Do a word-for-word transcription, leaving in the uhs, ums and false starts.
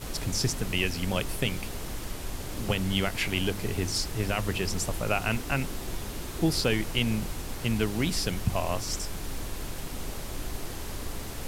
as consistently as you might think when you actually look at his his averages and stuff like that. And and also in in the recent past,